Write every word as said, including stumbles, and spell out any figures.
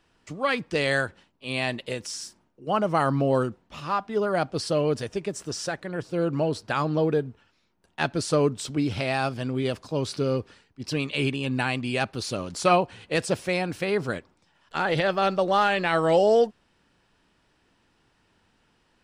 It's right there, and it's one of our more popular episodes. I think it's the second or third most downloaded episodes we have, and we have close to between eighty and ninety episodes. So it's a fan favorite. I have on the line our old